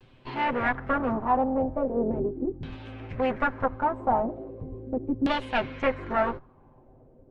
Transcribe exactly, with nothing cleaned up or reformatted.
had worked on environmental humanity with the focus on particular subjects like